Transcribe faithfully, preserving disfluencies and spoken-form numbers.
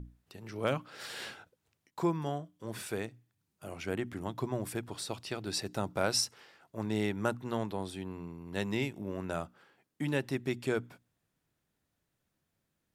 joueurs. Comment on fait, alors je vais aller plus loin, comment on fait pour sortir de cette impasse ? On est maintenant dans une année où on a une A T P Cup